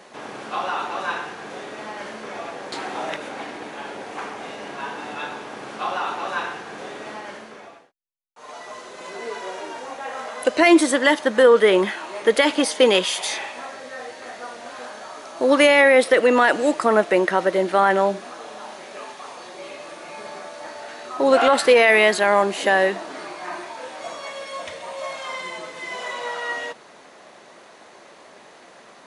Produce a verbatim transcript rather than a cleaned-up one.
好了好了。The painters have left the building. The deck is finished. All the areas that we might walk on have been covered in vinyl. All the glossy areas are on show.